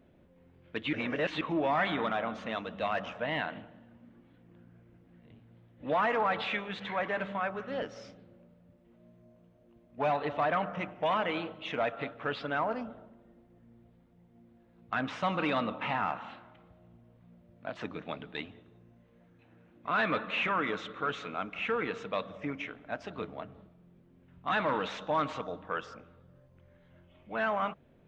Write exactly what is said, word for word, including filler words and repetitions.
But you name it, who are you? And I don't say I'm a Dodge van. Why do I choose to identify with this? Well, if I don't pick body, should I pick personality? I'm somebody on the path. That's a good one to be. I'm a curious person. I'm curious about the future. That's a good one. I'm a responsible person. Well, I'm